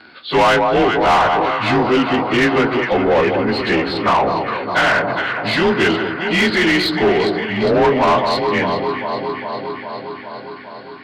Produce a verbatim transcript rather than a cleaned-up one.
So I hope that you will be able to avoid mistakes now and you will easily score more marks in